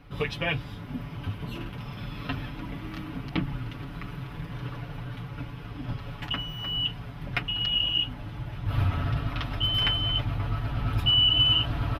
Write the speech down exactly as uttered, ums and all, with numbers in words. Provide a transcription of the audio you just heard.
Quick spin.